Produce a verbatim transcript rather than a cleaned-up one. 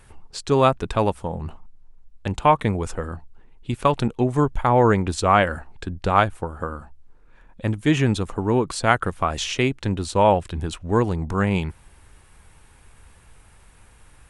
still at the telephone, and talking with her, he felt an overpowering desire to die for her, and visions of heroic sacrifice shaped and dissolved in his whirling brain.